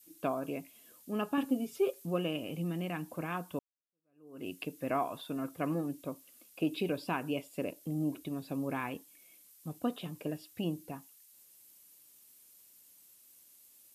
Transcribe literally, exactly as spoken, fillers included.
vittorie. Una parte di sé vuole rimanere ancorato ai valori che però sono al tramonto. Keiichiro sa di essere un ultimo samurai, ma poi c'è anche la spinta.